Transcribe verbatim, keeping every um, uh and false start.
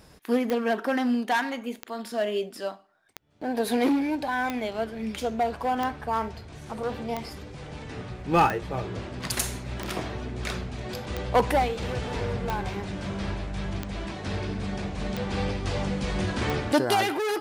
Fuori dal balcone mutande ti sponsorizzo. Tanto sono in mutande, vado, non c'è balcone accanto, apro la finestra. Vai, fallo. Ok, io devo urlare. Dottore